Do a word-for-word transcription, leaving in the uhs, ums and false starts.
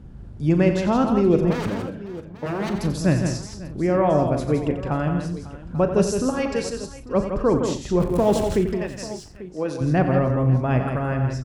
You may charge me with hatred or want of sense. We are all of us weak at times, but the slightest approach to a false pretense was never among my crimes.